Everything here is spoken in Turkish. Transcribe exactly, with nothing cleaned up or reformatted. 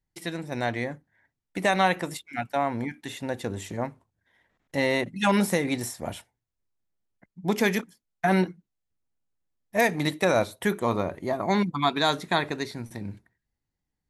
Değiştirdim senaryoyu. Bir tane arkadaşım var, tamam mı? Yurt dışında çalışıyor. Ee, bir de onun sevgilisi var. Bu çocuk ben evet birlikteler. Türk o da. Yani onun ama birazcık arkadaşın senin.